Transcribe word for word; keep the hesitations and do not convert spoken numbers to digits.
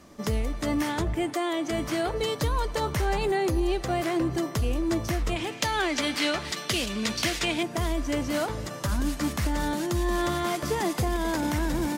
जड़ नाखदा जजो बीजो तो कोई नहीं, परंतु केम छो कहता जजो, केम छो कहता जजो, आवता जता।